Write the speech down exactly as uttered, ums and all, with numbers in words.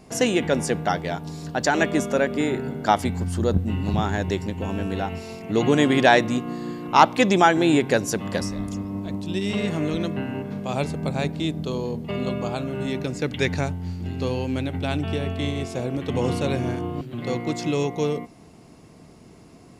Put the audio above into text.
से ये कंसेप्ट आ गया। अचानक इस तरह के काफ़ी खूबसूरत नुमा है देखने को हमें मिला, लोगों ने भी राय दी। आपके दिमाग में ये कंसेप्ट कैसे आया? एक्चुअली हम लोग ने बाहर से पढ़ाई की तो हम लोग बाहर में भी ये कंसेप्ट देखा, तो मैंने प्लान किया कि शहर में तो बहुत सारे हैं, तो कुछ लोगों को